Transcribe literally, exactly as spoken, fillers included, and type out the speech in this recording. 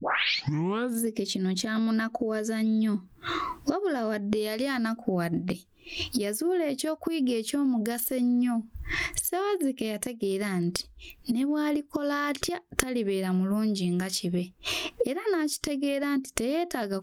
Wazzike kino kyamunakuwaza nnyo. Wabula wadde yali anakuwadde, yazuula ekyokuyiga eky'omugaso ennyo. Ssewazzike yategeera nti ne bw'alikola atya talibeera mulungi nga kibe, era n'akitegeera nti teyeetaaga